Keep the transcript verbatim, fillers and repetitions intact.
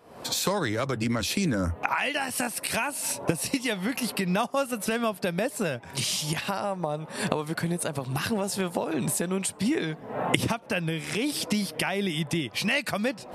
Sorry, aber die Maschine... Alter, ist das krass. Das sieht ja wirklich genau aus, als wären wir auf der Messe. Ja, Mann. Aber wir können jetzt einfach machen, was wir wollen. Ist ja nur ein Spiel. Ich hab da eine richtig geile Idee. Schnell, komm mit.